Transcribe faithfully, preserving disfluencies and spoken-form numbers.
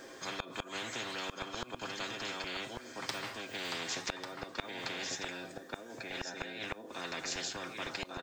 actualmente en una obra muy importante que, muy importante que se está llevando a cabo, que es el, que es el arreglo al acceso al parque